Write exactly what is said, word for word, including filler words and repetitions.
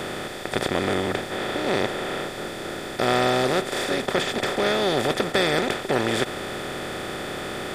That's my mood. Hmm. Uh, let's see, question twelve. What's a band or music